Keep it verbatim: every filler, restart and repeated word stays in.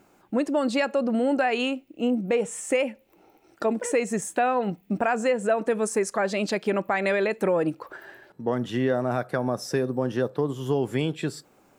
Muito bom dia a todo mundo aí em B C. Como que vocês estão? Um prazerzão ter vocês com a gente aqui no painel eletrônico. Bom dia, Ana Raquel Macedo. Bom dia a todos os ouvintes.